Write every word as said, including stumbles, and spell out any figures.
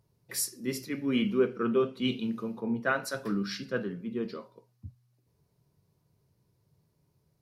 X distribuì i due prodotti in concomitanza con l'uscita del videogioco.